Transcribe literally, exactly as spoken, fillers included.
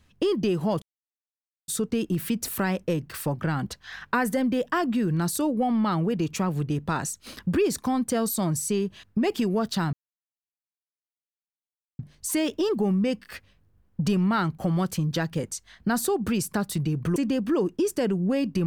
e dey hot sotey e fit fry egg for ground. As dem dey argue, na so one man wey dey travel dey pass. Breeze come tell son say make e watch am, say im go make the man comot im jacket. Na so breeze start to dey blow. As e dey blow, instead wey the